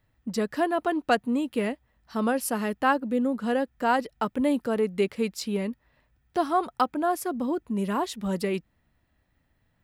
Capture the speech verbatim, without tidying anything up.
जखन अपन पत्नीकेँ हमर सहायताक बिनु घरक काज अपनहि करैत देखैत छियनि तँ हम अपनासँ बहुत निराश भऽ जाइत छी।